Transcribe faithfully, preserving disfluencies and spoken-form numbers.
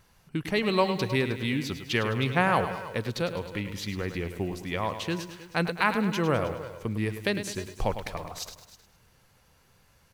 who came along to hear the views of Jeremy Howe, editor of B B C Radio four's The Archers, and Adam Jarrell from the Offensive podcast.